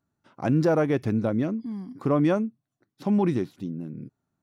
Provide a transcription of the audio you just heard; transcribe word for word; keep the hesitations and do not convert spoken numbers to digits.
안 자라게 된다면 음. 그러면 선물이 될 수도 있는